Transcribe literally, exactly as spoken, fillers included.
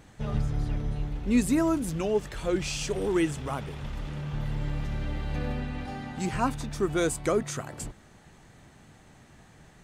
New Zealand's north coast sure is rugged. You have to traverse goat tracks